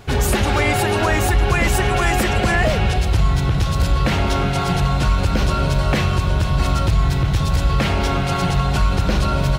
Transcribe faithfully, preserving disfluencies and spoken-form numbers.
Second wave, second wave, second wave, second wave, second wave.